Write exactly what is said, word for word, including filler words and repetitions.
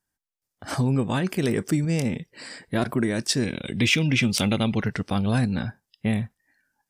அவங்க வாழ்க்கையில் எப்பயுமே யார் கூடயாச்சும் டிஷ்யூம் டிஷ்யூம் சண்டை தான் போட்டுட்ருப்பாங்களா என்ன? ஏன்